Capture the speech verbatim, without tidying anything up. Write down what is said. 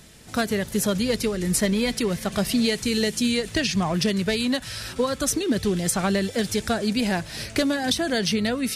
الاقتصادية والإنسانية والثقافية التي تجمع الجانبين وتصميم تونس على الارتقاء بها. كما أشار الجناوي